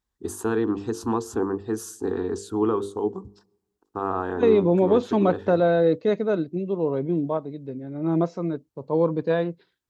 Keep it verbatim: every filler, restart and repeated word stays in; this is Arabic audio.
السالري من حيث مصر، من حيث آه، السهولة والصعوبة، فيعني طيب هما ممكن بص، هما أفتكر آخر. التلا كده كده الاتنين دول قريبين من بعض جدا. يعني انا مثلا التطور بتاعي